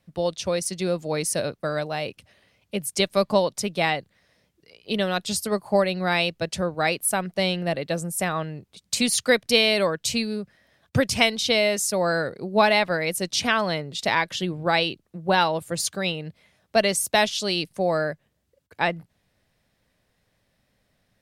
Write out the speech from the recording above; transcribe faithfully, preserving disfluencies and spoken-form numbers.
bold choice to do a voiceover. Like, it's difficult to get, you know, not just the recording right, but to write something that it doesn't sound too scripted or too pretentious or whatever. It's a challenge to actually write well for screen, but especially for a